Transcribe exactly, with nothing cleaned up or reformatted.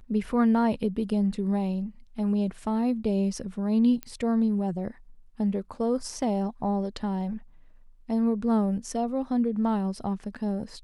Before night it began to rain, and we had five days of rainy, stormy weather, under close sail all the time, and were blown several hundred miles off the coast.